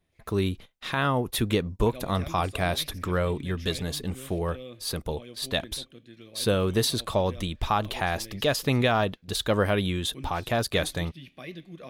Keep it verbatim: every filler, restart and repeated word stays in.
how to get booked on podcasts to grow your business in four simple steps. So this is called the Podcast Guesting Guide. Discover how to use podcast guesting